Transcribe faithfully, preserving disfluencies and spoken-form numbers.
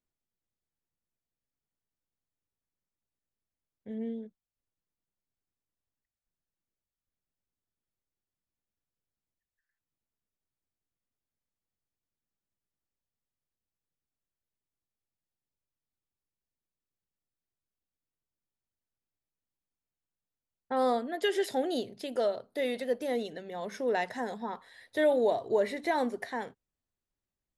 嗯。嗯，那就是从你这个对于这个电影的描述来看的话，就是我我是这样子看。